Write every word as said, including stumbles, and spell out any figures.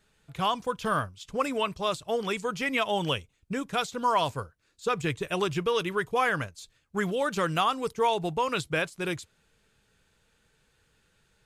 Com for terms. twenty-one plus only, Virginia only. New customer offer. Subject to eligibility requirements. Rewards are non-withdrawable bonus bets that expire.